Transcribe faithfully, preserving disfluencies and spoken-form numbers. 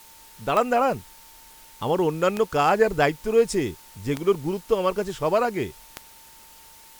দাঁড়ান দাঁড়ান, আমার অন্যান্য কাজ আর দায়িত্ব রয়েছে যেগুলোর গুরুত্ব আমার কাছে সবার আগে।